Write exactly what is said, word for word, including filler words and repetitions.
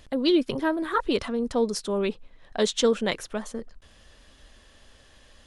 I really think I'm unhappy at having told the story, as children express it.